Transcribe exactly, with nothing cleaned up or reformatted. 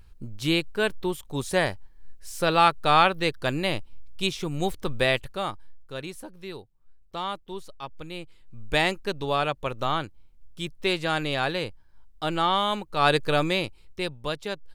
जेकर तुस कुसै सलाह्‌कार दे कन्नै किश मुफ्त बैठकां करी सकदे ओ, तां तुस अपने बैंक द्वारा प्रदान कीते जाने आह्‌ले अनाम कार्यक्रमें ते बचत